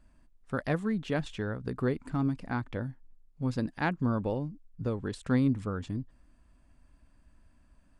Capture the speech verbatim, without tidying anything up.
For every gesture of the great comic actor was an admirable, though restrained version